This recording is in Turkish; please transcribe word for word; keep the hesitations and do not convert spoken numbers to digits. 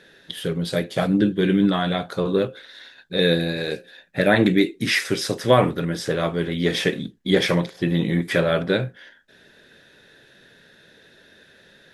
istiyorum. Mesela kendi bölümünle alakalı e, herhangi bir iş fırsatı var mıdır mesela böyle yaşa yaşamak istediğin ülkelerde?